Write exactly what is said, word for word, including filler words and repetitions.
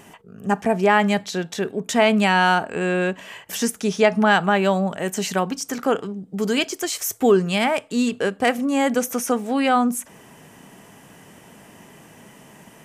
naprawiania czy, czy uczenia y, wszystkich, jak ma, mają coś robić, tylko budujecie coś wspólnie i pewnie dostosowując